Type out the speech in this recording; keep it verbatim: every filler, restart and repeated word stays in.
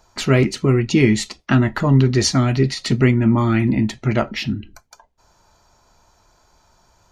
Rates were reduced, Anaconda decided to bring the mine into production.